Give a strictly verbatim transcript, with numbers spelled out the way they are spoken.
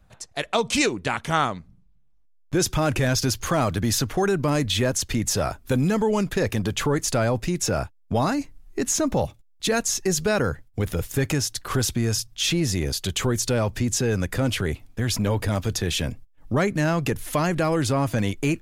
at L Q dot com. This podcast is proud to be supported by Jets Pizza, the number one pick in Detroit-style pizza. Why? It's simple. Jets is better. With the thickest, crispiest, cheesiest Detroit-style pizza in the country, there's no competition. Right now, get five dollars off any eight